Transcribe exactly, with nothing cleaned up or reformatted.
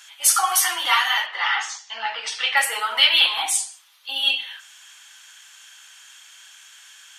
Es como esa mirada atrás en la que explicas de dónde vienes y